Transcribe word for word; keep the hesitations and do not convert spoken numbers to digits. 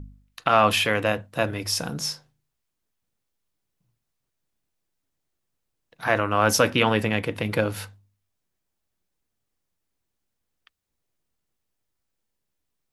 Oh, sure, that that makes sense. I don't know. That's like the only thing I could think of.